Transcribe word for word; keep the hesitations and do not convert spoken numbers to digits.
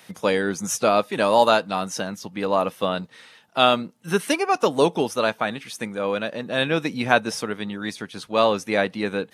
players and stuff. You know, all that nonsense will be a lot of fun. Um, the thing about the locals that I find interesting, though, and I, and I know that you had this sort of in your research as well, is the idea that